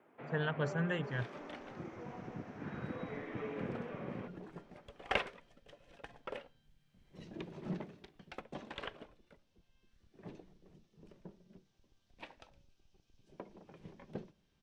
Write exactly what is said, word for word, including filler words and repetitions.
खेलना पसंद है क्या?